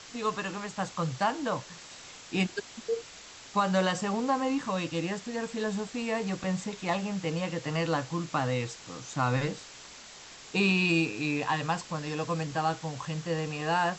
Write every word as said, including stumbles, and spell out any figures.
Digo, ¿pero qué me estás contando? Y entonces, cuando la segunda me dijo que quería estudiar filosofía, yo pensé que alguien tenía que tener la culpa de esto, ¿sabes? Y, y además, cuando yo lo comentaba con gente de mi edad,